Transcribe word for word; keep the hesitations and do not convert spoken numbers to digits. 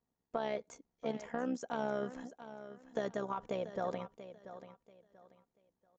But in terms of the dilapidated building,